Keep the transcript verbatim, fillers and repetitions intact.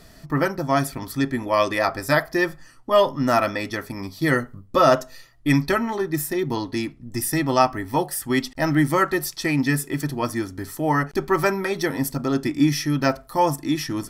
Prevent device from sleeping while the app is active. Well, not a major thing here, but internally disable the Disable App Revoke switch and revert its changes if it was used before to prevent major instability issue that caused issues